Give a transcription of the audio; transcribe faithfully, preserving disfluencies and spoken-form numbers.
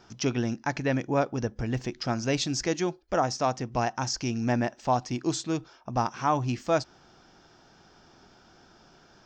juggling academic work with a prolific translation schedule, but I started by asking Mehmet Fatih Uslu about how he first